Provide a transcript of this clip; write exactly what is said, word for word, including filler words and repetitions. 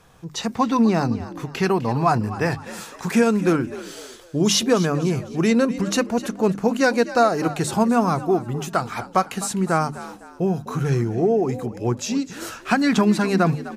체포동의안 국회로 넘어왔는데 국회의원들 오십여 명이 우리는 불체포 특권 포기하겠다 이렇게 서명하고 민주당 압박했습니다. 오, 그래요? 이거 뭐지? 한일 정상회담